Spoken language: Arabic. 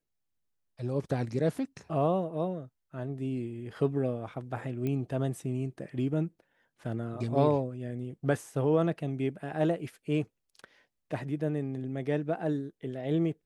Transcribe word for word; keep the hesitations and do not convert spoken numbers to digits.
اللي هو بتاع الجرافيك. اه اه عندي خبرة حبة حلوين، تمن سنين تقريبا. فانا جميل. اه يعني، بس هو انا كان بيبقى قلقي في ايه تحديدا، ان المجال بقى ال- العلمي